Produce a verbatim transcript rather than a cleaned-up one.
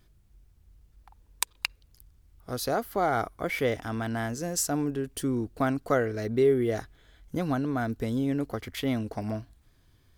Ɔsoafo a ɔhwɛ amanadze do tuu kwan kɔr Liberia nye hɔn mampanyin no kɔtwetwee nkɔmbɔ.